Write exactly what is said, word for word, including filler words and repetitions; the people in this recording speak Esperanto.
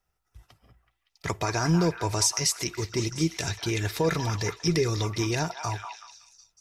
Propagando povas esti utiligita kiel formo de ideologia aŭ